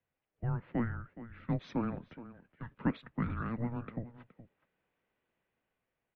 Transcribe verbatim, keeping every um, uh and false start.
Or fire, you fell silent, impressed by their elemental